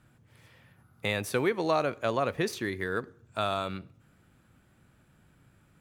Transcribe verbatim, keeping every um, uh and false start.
And so we have a lot of a lot of history here. Um,